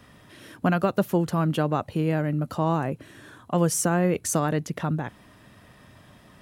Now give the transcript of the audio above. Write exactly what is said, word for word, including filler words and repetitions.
When I got the full-time job up here in Mackay, I was so excited to come back.